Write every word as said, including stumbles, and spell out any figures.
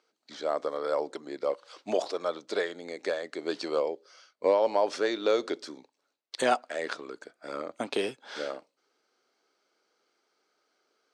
Die zaten er elke middag, mochten naar de trainingen kijken, weet je wel. Het was allemaal veel leuker toen. Ja. Eigenlijk. Ja. Oké. Okay. Ja.